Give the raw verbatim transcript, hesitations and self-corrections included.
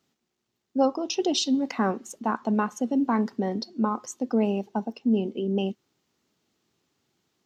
Local tradition recounts that the massive embankment marks the grave of a community matron.